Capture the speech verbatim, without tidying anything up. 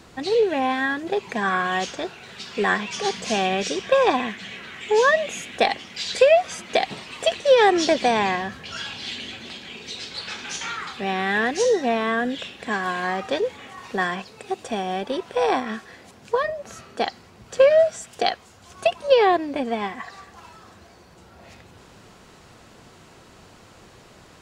running round the garden like a teddy bear. One step, two step, Tiki on the bear. Round and round the garden like a teddy bear. One step, two step, Tiki on the bear.